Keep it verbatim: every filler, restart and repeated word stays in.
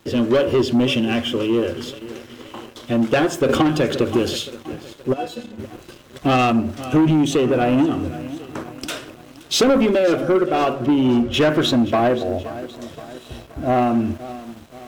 and what his mission actually is. And that's the context of this lesson. Um, who do you say that I am? Some of you may have heard about the Jefferson Bible. Um,